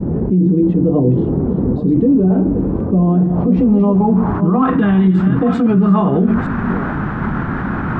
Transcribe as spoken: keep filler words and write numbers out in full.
into each of the holes. So we do that by pushing the nozzle right down into the bottom of the hole